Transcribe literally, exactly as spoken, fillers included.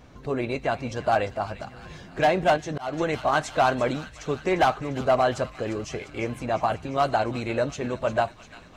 લઈને ત્યાંથી જતા રહેતા હતા. ક્રાઇમ બ્રાન્ચે દારૂ અને પાંચ કાર મળી છોતેર લાખનો મુદ્દામાલ જપ્ત કર્યો છે. એએમસીના પાર્કિંગમાં દારૂની રેલમ છેલ્લો પર્દા